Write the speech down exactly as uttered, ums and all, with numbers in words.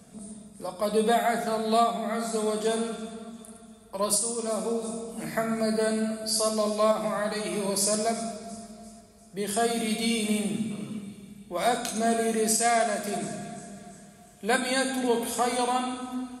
لقد بعث الله عز وجل رسوله محمدا صلى الله عليه وسلم بخير دين وأكمل رسالة، لم يترك خيرا